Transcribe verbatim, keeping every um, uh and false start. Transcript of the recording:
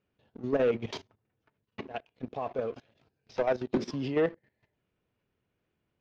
leg that can pop out. So as you can see here,